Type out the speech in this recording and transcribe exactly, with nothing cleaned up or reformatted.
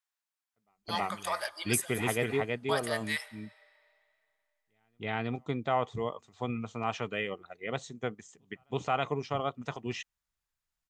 ممكن تقعد قد ايه ليك في مثلا الحاجات دي الحاجات دي وقت ولا قد ايه؟ م- يعني ممكن تقعد في الو- في الفندق مثلا عشر دقايق ولا حاجه، بس انت بس- بتبص عليها كل شويه لغايه ما تاخد وش.